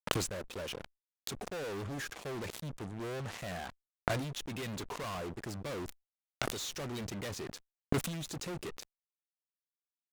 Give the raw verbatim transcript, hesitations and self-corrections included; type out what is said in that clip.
'twas their pleasure to quarrel who should hold a heap of warm hair, and each begin to cry because both, after struggling to get it, refused to take it.